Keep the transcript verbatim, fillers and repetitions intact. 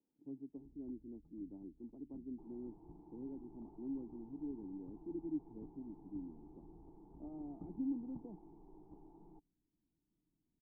벌써 또 한 시간이 지났습니다. 좀 빠리빠리 좀 진행을 저희가 좀 더 많은 걸 좀 해드려야 되는데 꼬리꼬리 대폭이 길이니까 아, 아쉬운 분들은 또